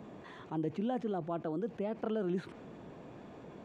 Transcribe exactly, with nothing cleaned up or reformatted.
அந்த சில்லா சில்லா பாட்டை வந்து தேட்டரில் ரிலீஸ்